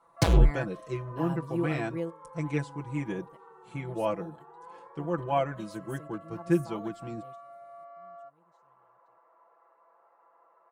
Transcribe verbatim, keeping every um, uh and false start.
Bennett, a wonderful um, man, really and guess what he did? He watered. The word watered is a Greek word potizo, which means